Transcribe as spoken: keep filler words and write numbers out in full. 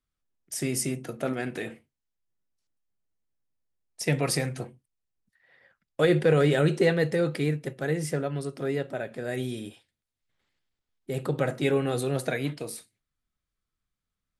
Sí, sí, totalmente. Cien por ciento. Oye, pero y ahorita ya me tengo que ir. ¿Te parece si hablamos otro día para quedar y, y ahí compartir unos, unos traguitos?